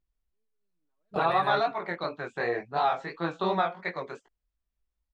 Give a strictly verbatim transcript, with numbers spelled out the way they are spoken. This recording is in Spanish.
Vale, Estaba no, mala porque contesté. No, sí, estuvo mal porque contesté.